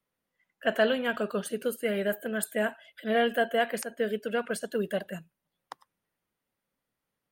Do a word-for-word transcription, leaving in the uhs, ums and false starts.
Kataluniako konstituzioa idazten hastea Generalitateak estatu-egitura prestatu bitartean.